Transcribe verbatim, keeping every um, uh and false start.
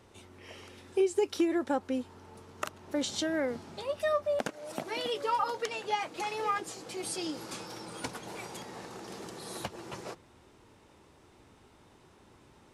He's the cuter puppy. For sure. There you go, baby. Brady, don't open it yet. Kenny wants to see.